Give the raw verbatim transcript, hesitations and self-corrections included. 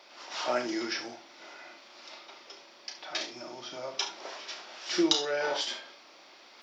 unusual. Tighten those up. Tool rest.